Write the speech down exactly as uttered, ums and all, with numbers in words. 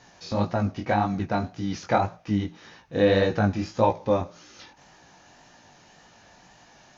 ci sono tanti cambi, tanti scatti, eh, tanti stop.